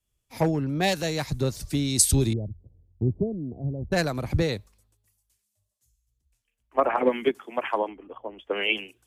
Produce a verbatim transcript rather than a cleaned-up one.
حول ماذا يحدث في سوريا. وسام اهلا وسهلا، مرحبا. مرحبا بك ومرحبا بالاخوه المستمعين.